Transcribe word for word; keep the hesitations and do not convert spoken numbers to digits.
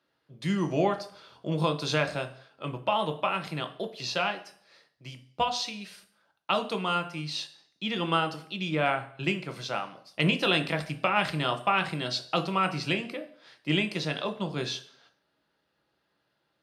duur woord om gewoon te zeggen een bepaalde pagina op je site die passief, automatisch, iedere maand of ieder jaar linken verzamelt. En niet alleen krijgt die pagina of pagina's automatisch linken, die linken zijn ook nog eens